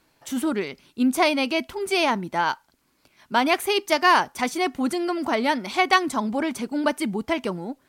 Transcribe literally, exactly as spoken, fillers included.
주소를 임차인에게 통지해야 합니다. 만약 세입자가 자신의 보증금 관련 해당 정보를 제공받지 못할 경우